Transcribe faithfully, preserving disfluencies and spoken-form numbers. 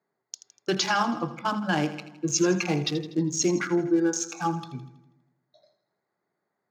The town of Plum Lake is located in central Vilas County.